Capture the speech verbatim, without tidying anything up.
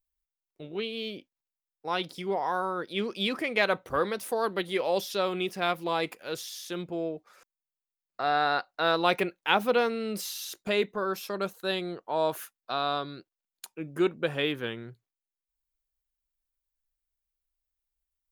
We like, you are you you can get a permit for it, but you also need to have, like, a simple, uh, uh, like an evidence paper sort of thing of, um, good behaving.